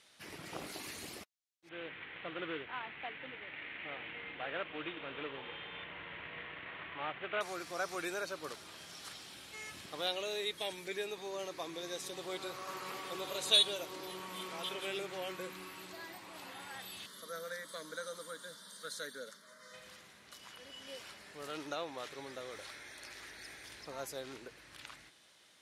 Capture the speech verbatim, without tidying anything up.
സ്ഥലത്തിന്റെ പേര് ഭയങ്കര പൊടി വണ്ടികൾ പോകുമ്പോൾ മാസ്ക് ഇട്ടാൽ പൊടി കുറെ പൊടിയിൽ നിന്ന് രക്ഷപ്പെടും. അപ്പൊ ഞങ്ങള് ഈ പമ്പിൽ ഒന്ന് പോവാണ്. പമ്പിൽ ജസ്റ്റ് ഒന്ന് പോയിട്ട് ഒന്ന് ഫ്രഷ് ആയിട്ട് വരാം. ബാത്റൂമിൽ നിന്ന് പോകാണ്ട്. അപ്പൊ ഞങ്ങൾ ഈ പമ്പിലൊക്കെ ഒന്ന് പോയിട്ട് ഫ്രഷ് ആയിട്ട് വരാം. ഇവിടെ ഉണ്ടാവും, ബാത്റൂം ഉണ്ടാവും ഇവിടെ ആ സൈഡിലുണ്ട്.